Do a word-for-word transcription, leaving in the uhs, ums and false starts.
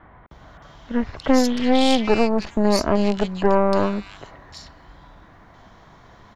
Расскажи грустный анекдот.